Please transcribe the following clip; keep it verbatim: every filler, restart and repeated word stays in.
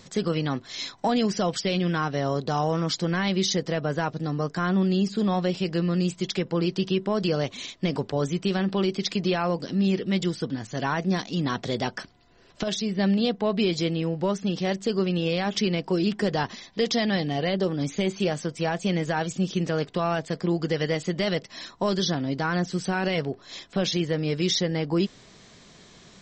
Hercegovinom. On je u saopštenju naveo da ono što najviše treba Zapadnom Balkanu nisu nove hegemonističke politike i podjele, nego pozitivan politički dijalog, mir, međusobna saradnja i napredak. Fašizam nije pobijeđen i u Bosni i Hercegovini je jači nego ikada, rečeno je na redovnoj sesiji Asocijacije nezavisnih intelektualaca Krug devedeset devet, održanoj danas u Sarajevu. Fašizam je više nego ikada